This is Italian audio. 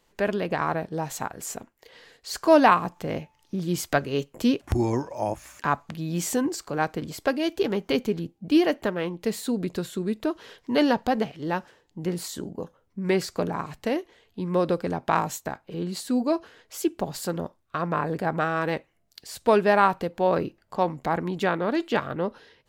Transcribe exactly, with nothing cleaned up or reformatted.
per legare la salsa. Scolate gli spaghetti, pour off, abgießen, scolate gli spaghetti e metteteli direttamente, subito subito, nella padella del sugo. Mescolate in modo che la pasta e il sugo si possano amalgamare. Spolverate poi con parmigiano reggiano